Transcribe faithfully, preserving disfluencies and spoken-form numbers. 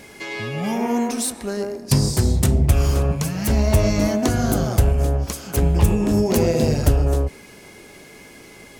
Wondrous place, man of nowhere.